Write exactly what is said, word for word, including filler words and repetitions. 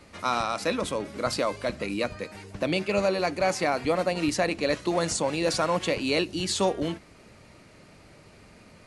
a hacerlo. So, gracias, Oscar, te guiaste. También quiero darle las gracias a Jonathan Irizarry, que él estuvo en sonido esa noche y él hizo un